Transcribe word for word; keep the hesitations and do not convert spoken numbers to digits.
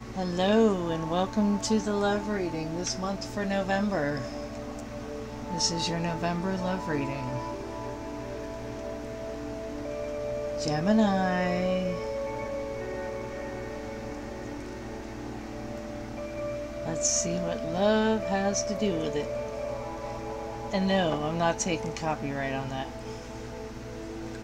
Hello and welcome to the love reading this month for November. This is your November love reading. Gemini. Let's see what love has to do with it. And no, I'm not taking copyright on that.